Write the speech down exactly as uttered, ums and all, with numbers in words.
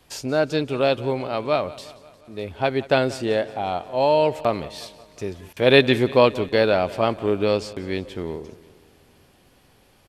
It's nothing to write home about. The inhabitants here are all farmers. It is very difficult to get our farm products even to